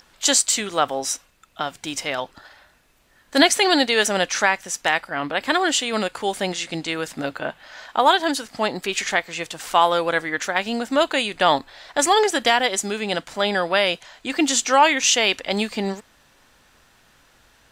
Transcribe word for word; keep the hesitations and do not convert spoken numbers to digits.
just two levels of detail. The next thing I'm going to do is I'm going to track this background, but I kind of want to show you one of the cool things you can do with Mocha. A lot of times with point and feature trackers you have to follow whatever you're tracking. With Mocha you don't. As long as the data is moving in a planar way, you can just draw your shape and you can